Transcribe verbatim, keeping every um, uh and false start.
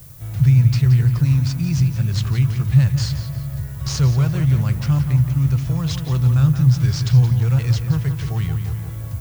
The interior cleans easy and is great for pets. So whether you like tromping through the forest or the mountains, this Toyota is perfect for you.